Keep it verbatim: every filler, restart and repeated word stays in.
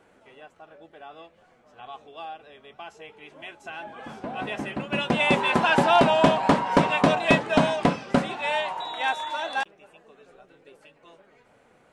que ya está recuperado, se la va a jugar eh, de pase Chris Merchant, gracias el número diez, está solo, sigue corriendo, sigue y hasta la veinticinco desde la treinta y cinco.